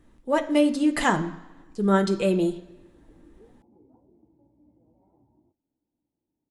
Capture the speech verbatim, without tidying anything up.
"What made you come?" demanded Amy.